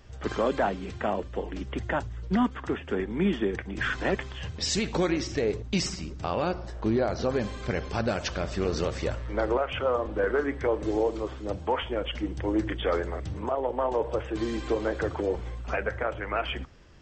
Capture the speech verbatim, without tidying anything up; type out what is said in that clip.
Prodaje kao politika, naprosto je mizerni šverc. Svi koriste isti alat koji ja zovem prepadačka filozofija. Naglašavam da je velika odgovornost na bošnjačkim političarima. Malo, malo pa se vidi to nekako, ajde da kažem, naši.